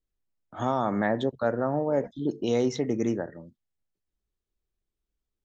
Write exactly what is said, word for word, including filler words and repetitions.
हाँ, मैं जो कर रहा हूँ वो एक्चुअली एआई से डिग्री कर रहा हूँ।